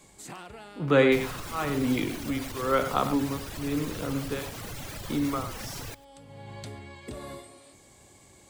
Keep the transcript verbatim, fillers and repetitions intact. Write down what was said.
They highly revere Abu Muslim and the Imams.